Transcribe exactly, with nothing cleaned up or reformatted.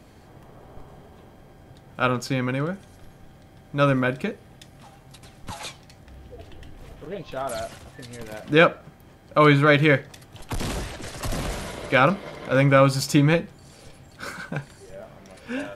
I don't see him anywhere. Another medkit. We're getting shot at. I can hear that. Yep. Oh, he's right here. Got him. I think that was his teammate. Yeah, I'm like that.